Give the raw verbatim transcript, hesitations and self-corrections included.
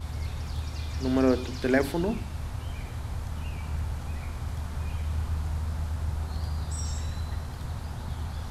número de tu teléfono,